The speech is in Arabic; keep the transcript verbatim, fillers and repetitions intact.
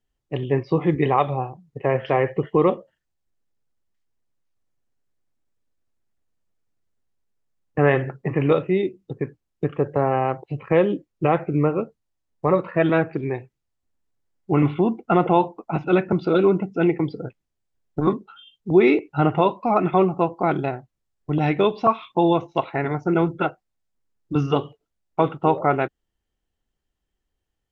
اللي نصوحي بيلعبها بتاعت لعيبة الكورة. تمام، انت دلوقتي بتت... بتت... بتتخيل لاعب في دماغك، وانا بتخيل لاعب في دماغي، والمفروض انا اتوقع هسألك كم سؤال وانت تسألني كم سؤال. تمام. وهنتوقع نحاول نتوقع اللاعب، واللي هيجاوب صح هو الصح. يعني مثلا لو انت بالظبط حاول تتوقع اللاعب.